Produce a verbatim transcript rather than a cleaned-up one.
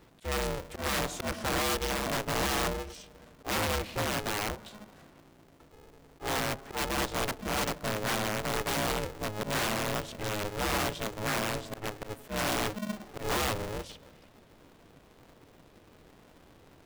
to, to also forge the bonds we hear about are present political world of the wars and wars of wars that have been fought in others.